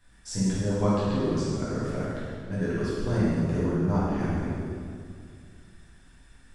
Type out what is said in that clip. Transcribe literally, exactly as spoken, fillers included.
seemed to know what to do, as a matter of fact, and it was plain that they were not happy.